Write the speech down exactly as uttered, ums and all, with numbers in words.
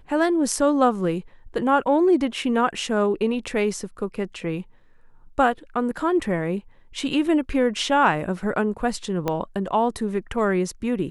Hélène was so lovely that not only did she not show any trace of coquetry, but, on the contrary, she even appeared shy of her unquestionable and all too victorious beauty.